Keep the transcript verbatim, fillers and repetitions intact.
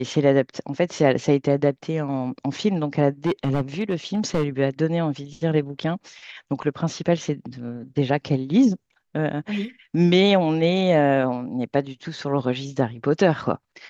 Et c'est l'adapt en fait, ça ça a été adapté en en film, donc elle a dé elle a vu le film, ça lui a donné envie de lire les bouquins. Donc le principal, c'est de déjà qu'elle lise, heu, Oui. mais on est, heu, on n'est pas du tout sur le registre d'Harry Potter, quoi.